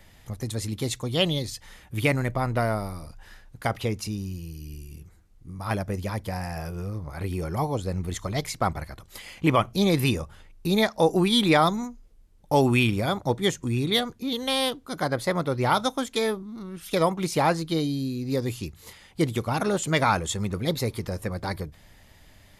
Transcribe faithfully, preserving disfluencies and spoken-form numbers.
αυτές τις βασιλικές οικογένειες βγαίνουν πάντα κάποια έτσι άλλα παιδιά και αργιολόγος, δεν βρίσκω λέξη, πάμε παρακάτω. Λοιπόν, είναι δύο. Είναι ο William, ο William, ο οποίος William είναι κατά ψέματα ο διάδοχος και σχεδόν πλησιάζει και η διαδοχή. Γιατί και ο Κάρλος μεγάλωσε, μην το βλέπεις, έχει και τα θεματάκια